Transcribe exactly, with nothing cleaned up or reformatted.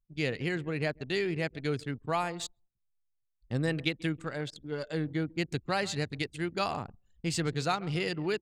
get it. Here's what he'd have to do. He'd have to go through Christ. And then to get through Christ, uh, get to Christ, he'd have to get through God. He said, because I'm hid with